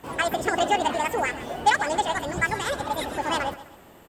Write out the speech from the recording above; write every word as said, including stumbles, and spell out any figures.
Hai diciamo tre giorni per dire la sua, però quando invece le cose non vanno bene, che per esempio questo governo